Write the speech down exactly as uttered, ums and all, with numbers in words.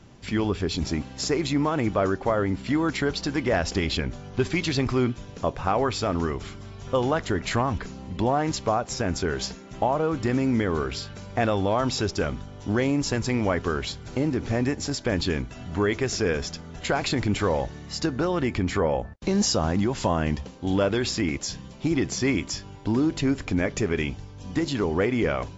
Fuel efficiency saves you money by requiring fewer trips to the gas station. The features include a power sunroof, electric trunk, blind spot sensors, auto dimming mirrors, an alarm system, rain sensing wipers, independent suspension, brake assist, traction control, stability control. Inside you'll find leather seats, heated seats, Bluetooth connectivity, digital radio,